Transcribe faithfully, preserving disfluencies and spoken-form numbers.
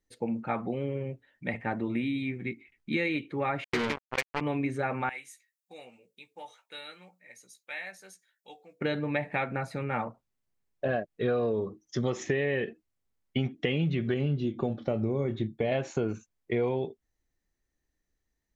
como Kabum, Mercado Livre. E aí, tu acha que vai economizar mais como? Importando essas peças ou comprando no mercado nacional? É, eu, se você entende bem de computador, de peças, eu